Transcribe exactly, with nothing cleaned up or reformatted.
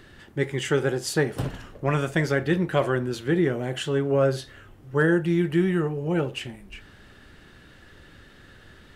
making sure that it's safe. One of the things I didn't cover in this video actually was, where do you do your oil change?